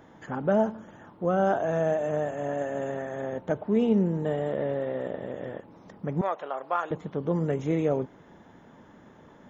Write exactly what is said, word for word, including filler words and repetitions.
شعبها وتكوين مجموعة الأربعة التي تضم نيجيريا